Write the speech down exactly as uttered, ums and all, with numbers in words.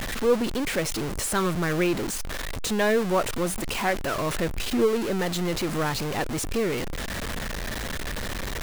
It will be interesting to some of my readers to know what was the character of her purely imaginative writing at this period.